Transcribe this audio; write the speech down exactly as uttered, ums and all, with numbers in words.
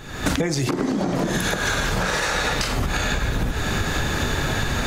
Lindsay.